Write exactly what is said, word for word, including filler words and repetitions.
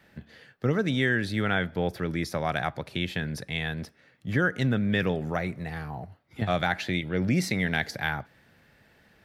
But over the years, you and I have both released a lot of applications, and you're in the middle right now yeah. of actually releasing your next app.